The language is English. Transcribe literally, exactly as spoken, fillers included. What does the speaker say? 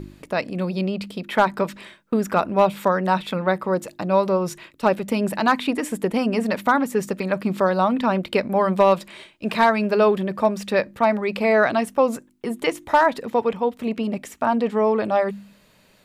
that, you know, you need to keep track of who's gotten what for national records and all those type of things. And actually, this is the thing, isn't it? Pharmacists have been looking for a long time to get more involved in carrying the load when it comes to primary care. And I suppose, is this part of what would hopefully be an expanded role in Ireland?